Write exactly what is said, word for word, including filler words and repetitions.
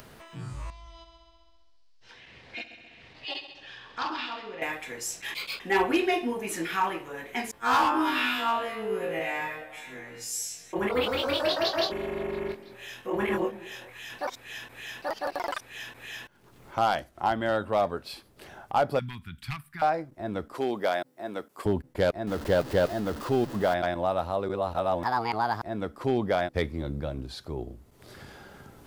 I'm a Hollywood actress. Now, we make movies in Hollywood, and I'm a Hollywood actress. But when it, but when it, Hi, I'm Eric Roberts. I play both the tough guy and the cool guy, and the cool cat, and the cat cat, and the cool guy, and a lot of Hollywood, and the cool guy taking a gun to school.